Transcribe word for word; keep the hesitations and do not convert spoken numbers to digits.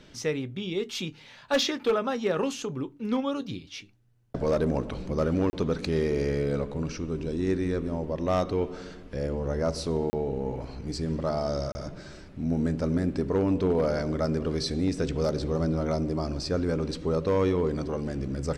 Serie B e C, ha scelto la maglia rossoblu numero dieci. Può dare molto, può dare molto perché l'ho conosciuto già ieri, abbiamo parlato, è un ragazzo, mi sembra mentalmente pronto, è un grande professionista, ci può dare sicuramente una grande mano sia a livello di spogliatoio e naturalmente in mezzo al